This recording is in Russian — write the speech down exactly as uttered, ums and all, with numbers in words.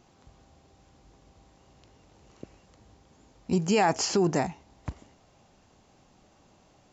иди отсюда